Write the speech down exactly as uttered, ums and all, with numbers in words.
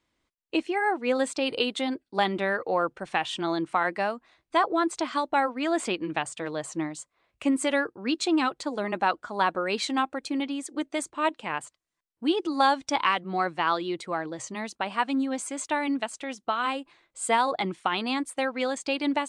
If you're a real estate agent, lender, or professional in Fargo that wants to help our real estate investor listeners, consider reaching out to learn about collaboration opportunities with this podcast. We'd love to add more value to our listeners by having you assist our investors buy, sell, and finance their real estate investments.